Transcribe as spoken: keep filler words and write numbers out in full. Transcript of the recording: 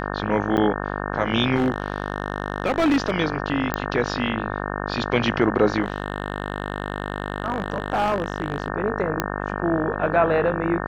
esse novo caminho trabalhista mesmo que, que quer se, se expandir pelo Brasil. Não, total, assim, eu super entendo. Tipo, a galera meio